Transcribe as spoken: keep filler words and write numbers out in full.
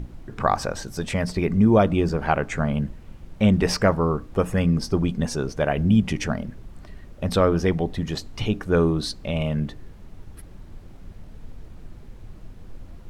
process. It's a chance to get new ideas of how to train and discover the things, the weaknesses that I need to train. And so I was able to just take those and